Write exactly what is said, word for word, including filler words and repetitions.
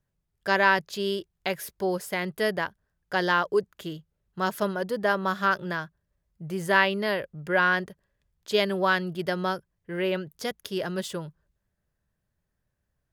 Karachi expo ꯁꯦꯟꯇꯔꯗ ꯀꯂꯥ ꯎꯠꯈꯤ, ꯃꯐꯝ ꯑꯗꯨꯗ ꯃꯍꯥꯛꯅ ꯗꯤꯖꯥꯏꯅꯔ ꯕ꯭ꯔꯥꯟꯗ ꯆꯦꯟꯋꯥꯟꯒꯤꯗꯃꯛ ꯔꯦꯝꯞ ꯆꯠꯈꯤ ꯑꯃꯁꯨꯡ